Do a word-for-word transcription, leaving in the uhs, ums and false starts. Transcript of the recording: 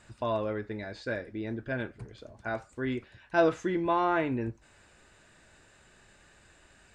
follow everything I say. Be independent for yourself. Have free, have a free mind and